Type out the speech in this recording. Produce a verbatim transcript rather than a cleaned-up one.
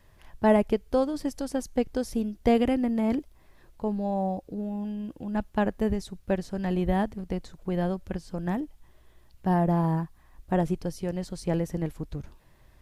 para que todos estos aspectos se integren en él como un, una parte de su personalidad, de su cuidado personal para, para situaciones sociales en el futuro.